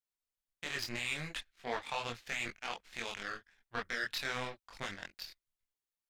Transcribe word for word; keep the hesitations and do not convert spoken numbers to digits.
It is named for Hall of Fame outfielder Roberto Clemente.